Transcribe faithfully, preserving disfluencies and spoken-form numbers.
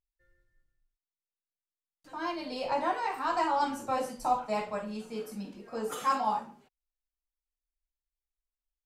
Finally, I don't know how the hell I'm supposed to top that, what he said to me, because come on.